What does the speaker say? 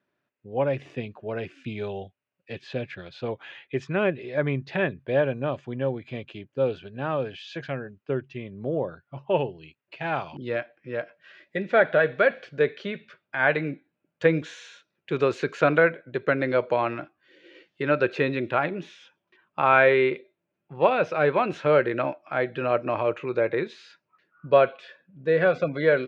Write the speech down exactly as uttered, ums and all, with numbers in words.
what I think, what I feel, et cetera. So it's not, I mean, ten, bad enough. We know we can't keep those, but now there's six hundred thirteen more. Holy cow. Yeah, yeah. In fact, I bet they keep adding things to those six hundred depending upon, you know, the changing times. I was, I once heard, you know, I do not know how true that is, but they have some weird